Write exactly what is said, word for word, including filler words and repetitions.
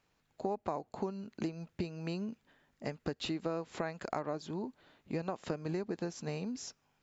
Kuo Pao Kun Lim Pin Min and Percival Frank Aroozoo you are not familiar with these names